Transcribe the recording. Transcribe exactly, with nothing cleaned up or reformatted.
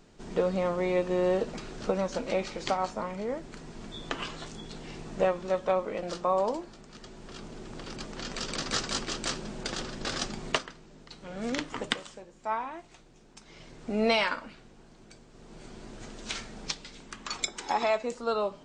Do him real good. Put him some extra sauce on here that was left over in the bowl. Mm, put that to the side. Now, I have his little